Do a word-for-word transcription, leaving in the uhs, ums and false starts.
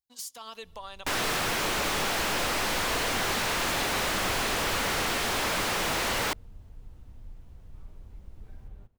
started by an